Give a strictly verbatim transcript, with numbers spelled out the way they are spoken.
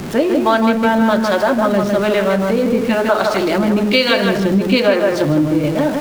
चाहिँ म नेपालमा छँदा मलाई सबैले भन्थे त्यतिखेर त अस्ट्रेलियामा निकै गर्नु छ निकै गरेको छ भन्थे हैन